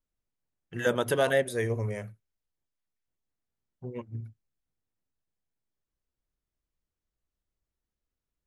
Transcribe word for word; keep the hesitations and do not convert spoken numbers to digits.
لما تبقى نايب زيهم يعني. مم.